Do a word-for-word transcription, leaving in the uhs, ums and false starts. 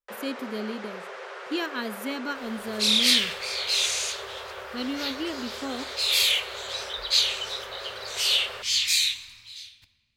said to the leaders, "Here are Zebah and Zalmunna. When we were here before,